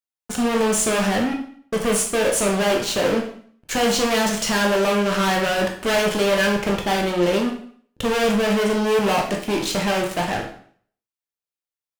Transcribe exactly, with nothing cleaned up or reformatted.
This morning saw him, with his thoughts on Rachel, trudging out of town along the high road, bravely and uncomplainingly, toward where his new lot the future held for him.